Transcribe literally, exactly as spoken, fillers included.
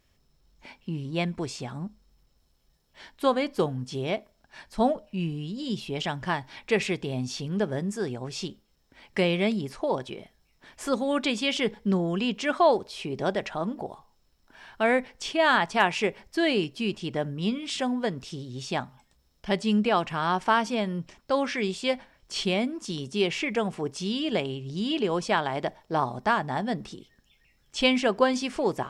语焉不详。作为总结，从语义学上看，这是典型的文字游戏，给人以错觉，似乎这些是努力之后取得的成果，而恰恰是最具体的民生问题一项。他经调查发现，都是一些前几届市政府积累遗留下来的老大难问题，牵涉关系复杂，